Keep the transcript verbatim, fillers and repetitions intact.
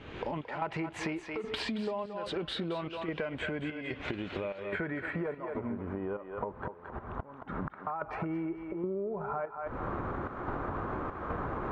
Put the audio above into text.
und K T C Y, das Y steht dann für die, für die, drei, für die vier Noppen. Und A T O heißt